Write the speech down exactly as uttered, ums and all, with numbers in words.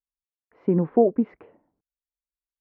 xenofobisk